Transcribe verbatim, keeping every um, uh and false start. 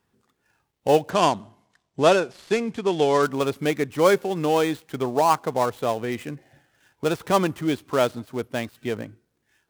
Oh, come, let us sing to the Lord. Let us make a joyful noise to the rock of our salvation. Let us come into his presence with thanksgiving.